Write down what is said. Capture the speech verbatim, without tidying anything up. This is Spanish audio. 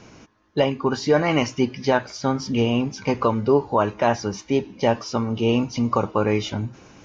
La incursión en Steve Jackson Games que condujo al caso Steve Jackson Games Incorporation.